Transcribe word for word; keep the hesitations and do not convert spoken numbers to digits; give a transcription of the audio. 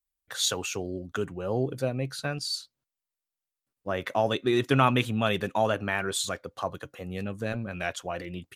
social goodwill, if that makes sense. Like all they, if they're not making money, then all that matters is like the public opinion of them, and that's why they need